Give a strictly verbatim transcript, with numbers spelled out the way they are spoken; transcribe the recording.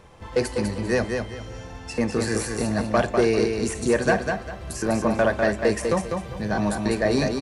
texto en el video. Sí, entonces en la parte izquierda se va a encontrar acá el texto, le damos clic ahí